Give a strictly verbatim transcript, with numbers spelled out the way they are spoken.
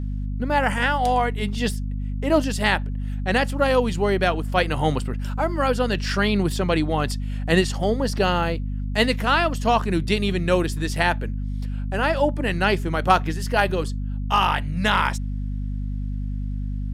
No matter how hard, it just, it'll just happen. And that's what I always worry about with fighting a homeless person. I remember I was on the train with somebody once, and this homeless guy, and the guy I was talking to didn't even notice that this happened. And I open a knife in my pocket because this guy goes, ah, nah.